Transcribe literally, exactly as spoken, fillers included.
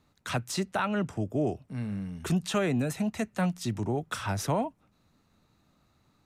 같이 땅을 보고 음. 근처에 있는 생태땅 집으로 가서